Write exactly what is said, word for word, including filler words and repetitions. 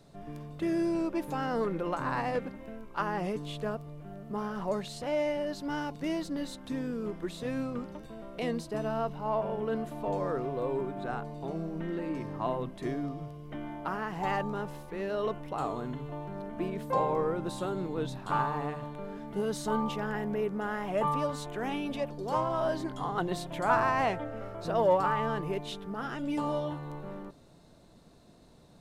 To be found alive, I hitched up my horses, my business to pursue. Instead of hauling four loads, I only hauled two. I had my fill of plowing before the sun was high. The sunshine made my head feel strange, it was an honest try. So I unhitched my mule